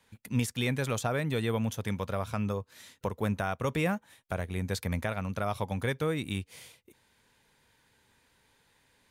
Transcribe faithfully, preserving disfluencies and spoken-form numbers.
Mis clientes lo saben, yo llevo mucho tiempo trabajando por cuenta propia para clientes que me encargan un trabajo concreto y... y